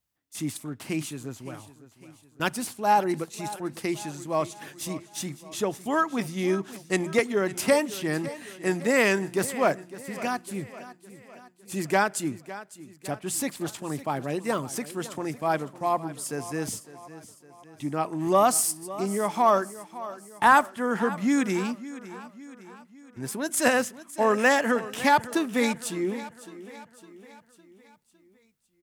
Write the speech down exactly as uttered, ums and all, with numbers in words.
She's flirtatious as well. Not just flattery, but she's flirtatious as well. She, she, she'll flirt with you and get your attention, and then, guess what? She's got you. She's got you. Chapter six, verse twenty-five. Write it down. six, verse twenty-five of Proverbs says this. Do not lust in your heart after her beauty. And this is what it says. Or let her captivate you.